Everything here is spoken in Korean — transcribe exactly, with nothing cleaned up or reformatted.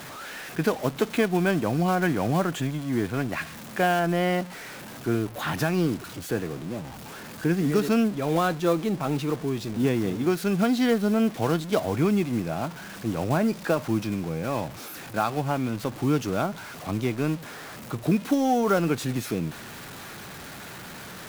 그래서 어떻게 보면 영화를 영화로 즐기기 위해서는 약간의 그 과장이 있어야 되거든요. 그래서 이것은 영화적인 방식으로 보여지는 예예. 예. 이것은 현실에서는 벌어지기 어려운 일입니다. 영화니까 보여주는 거예요. 라고 하면서 보여줘야 관객은 그 공포라는 걸 즐길 수가 있는.